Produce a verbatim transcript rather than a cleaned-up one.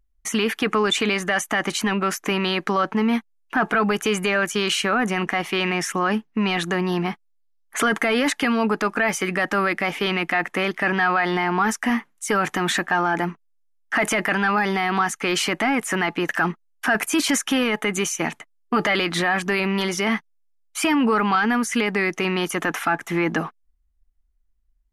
Сливки получились достаточно густыми и плотными. Попробуйте сделать еще один кофейный слой между ними. Сладкоежки могут украсить готовый кофейный коктейль «Карнавальная маска» тертым шоколадом. Хотя карнавальная маска и считается напитком, фактически это десерт. Утолить жажду им нельзя. Всем гурманам следует иметь этот факт в виду.